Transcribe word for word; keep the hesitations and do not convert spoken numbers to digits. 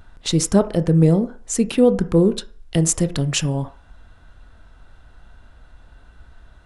She stopped at the mill, secured the boat, and stepped on shore.